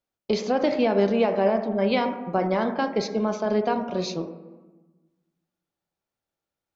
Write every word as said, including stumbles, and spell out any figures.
Estrategia berriak garatu nahian, baina hankak eskema zaharretan preso.